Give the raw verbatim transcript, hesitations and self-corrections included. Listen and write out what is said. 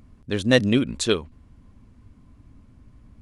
There's Ned Newton, too.